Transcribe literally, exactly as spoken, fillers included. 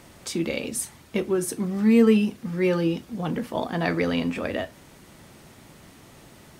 two days. It was really, really wonderful, and I really enjoyed it.